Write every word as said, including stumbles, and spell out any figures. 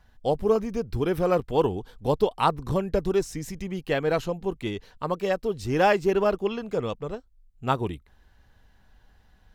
অপরাধীদের ধরে ফেলার পরও গত আধ ঘণ্টা ধরে সিসিটিভি ক্যামেরা সম্পর্কে আমাকে এত জেরায় জেরবার করলেন কেন আপনারা? নাগরিক